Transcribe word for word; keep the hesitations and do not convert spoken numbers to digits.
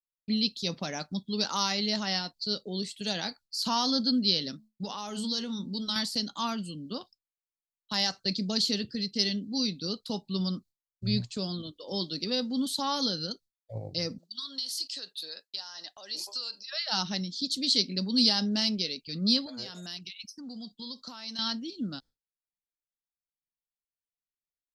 birlik yaparak, mutlu bir aile hayatı oluşturarak sağladın diyelim. Bu arzularım, bunlar senin arzundu. Hayattaki başarı kriterin buydu. Toplumun büyük çoğunluğunda olduğu gibi ve bunu sağladın. Oh. E, bunun nesi kötü? Yani Aristo diyor ya hani hiçbir şekilde bunu yenmen gerekiyor. Niye bunu evet. yenmen gereksin? Bu mutluluk kaynağı değil mi?